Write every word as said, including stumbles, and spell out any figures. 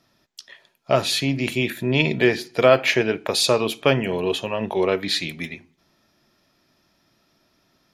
A Sidi Ifni le tracce del passato spagnolo sono ancora visibili.